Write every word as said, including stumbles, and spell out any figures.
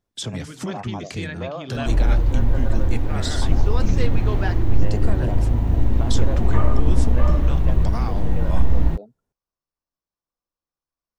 som jeg fuldt ud kender, der ligger der indbygget et massivt det gør der ikke. Så du kan både få buller og brag og